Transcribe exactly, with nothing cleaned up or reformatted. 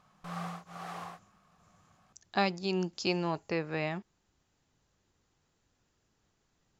один кино тв